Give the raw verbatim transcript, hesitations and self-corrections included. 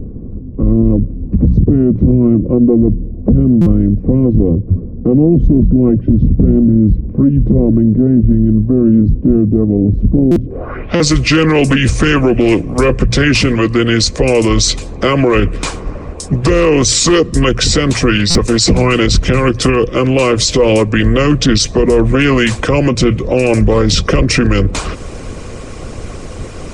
uh, spare time under the pen name Fraza, and also likes to spend his free time engaging in various daredevil sports. Has a generally favorable reputation within his father's emirate, though certain eccentricities of His Highness' character and lifestyle have been noticed but are rarely commented on by his countrymen.